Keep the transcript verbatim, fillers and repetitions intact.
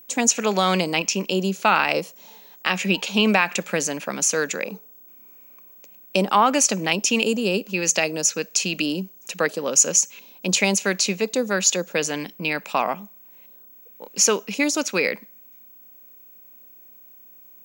transferred alone in nineteen eighty-five after he came back to prison from a surgery. In August of nineteen eighty-eight, he was diagnosed with T B, tuberculosis, and transferred to Victor Verster prison near Paarl. So here's what's weird.